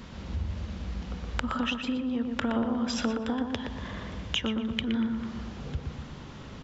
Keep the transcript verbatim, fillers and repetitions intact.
Похождения бравого солдата Чонкина.